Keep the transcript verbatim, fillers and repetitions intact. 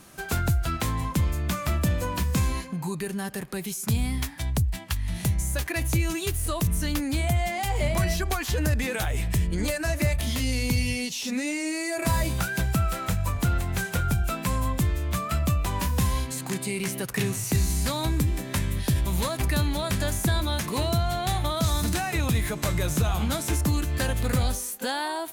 Губернатор по весне сократил яйцо в цене. Больше, больше набирай, не навек яичный рай. Скутерист открыл сезон, водка, мото, самогон. Ударил лихо по газам, но с эскуртер просто